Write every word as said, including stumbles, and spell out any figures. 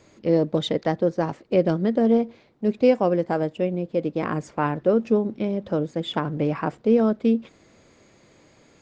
با شدت و ضعف ادامه داره. نکته قابل توجه اینه که دیگه از فردا جمعه تا روز شنبه هفته آتی